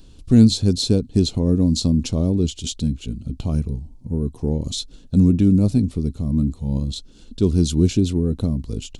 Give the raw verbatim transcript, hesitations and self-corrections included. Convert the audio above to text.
Prince had set his heart on some childish distinction, a title, or a cross, and would do nothing for the common cause till his wishes were accomplished.